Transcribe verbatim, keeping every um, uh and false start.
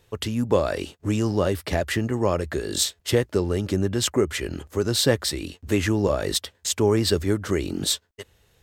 Brought to you by Real Life Captioned Eroticas. Check the link in the description for the sexy, visualized stories of your dreams.